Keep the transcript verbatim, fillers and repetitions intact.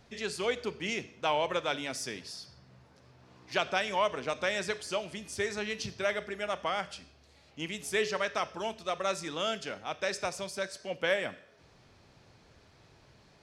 dezoito bi da obra da linha seis. Já está em obra, já está em execução. vinte e seis a gente entrega a primeira parte. Em vinte e seis já vai estar pronto da Brasilândia até a estação Sexo Pompeia.